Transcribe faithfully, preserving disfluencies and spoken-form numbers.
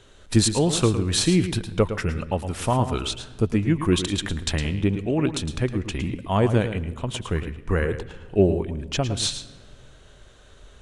'Tis also the received doctrine of the Fathers that the Eucharist is contained in all its integrity either in the consecrated bread or in the chalice.